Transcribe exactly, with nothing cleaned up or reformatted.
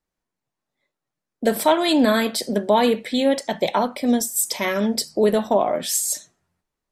The following night the boy appeared at the alchemist's tent with a horse.